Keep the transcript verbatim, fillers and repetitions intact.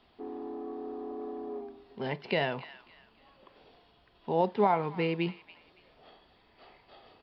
Let's go. Full throttle, baby.